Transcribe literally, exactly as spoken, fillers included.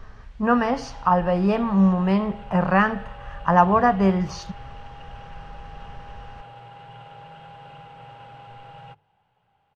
Només el veiem un moment errant a la vora dels